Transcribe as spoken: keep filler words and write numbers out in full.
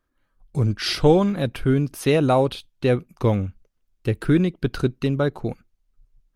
Und schon ertönt sehr laut der Gong. Der König betritt den Balkon.